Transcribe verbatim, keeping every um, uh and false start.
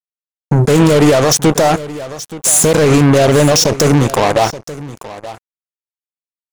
Behin hori adostuta, zer egin behar den oso teknikoa da.